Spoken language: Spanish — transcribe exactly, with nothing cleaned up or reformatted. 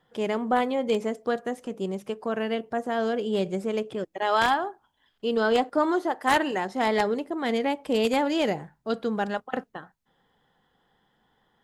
que era un baño de esas puertas que tienes que correr el pasador y ella se le quedó trabado y no había cómo sacarla. O sea, la única manera que ella abriera o tumbar la puerta.